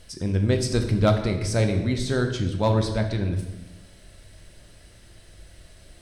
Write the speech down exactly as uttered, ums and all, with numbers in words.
in the midst of conducting exciting research, who's well respected in the